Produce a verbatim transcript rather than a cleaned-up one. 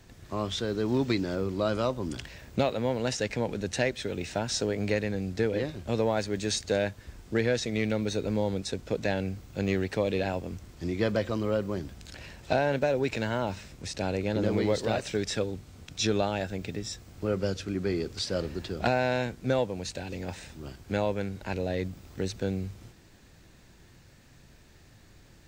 Oh, so there will be no live album then? Not at the moment, unless they come up with the tapes really fast so we can get in and do it. Yeah. Otherwise, we're just uh, rehearsing new numbers at the moment to put down a new recorded album. And you go back on the road when? Uh, in about a week and a half, we start again, you and then we work right through till July, I think it is. Whereabouts will you be at the start of the tour? Uh, Melbourne, we're starting off. Right. Melbourne, Adelaide, Brisbane.